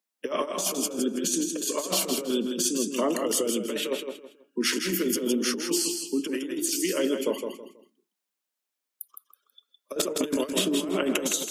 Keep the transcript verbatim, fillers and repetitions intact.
Der aß von seinem Bissen, es aß von seinem Bissen und trank aus seinem Becher und schlief in seinem Schoß und erhielt wie eine Tochter. Als aber dem reichen Mann ein Gast